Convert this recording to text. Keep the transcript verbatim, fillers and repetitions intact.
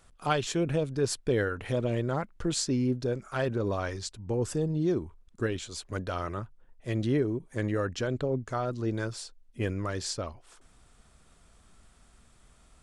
I should have despaired had I not perceived and idolized both in you, gracious Madonna, and you and your gentle godliness in myself.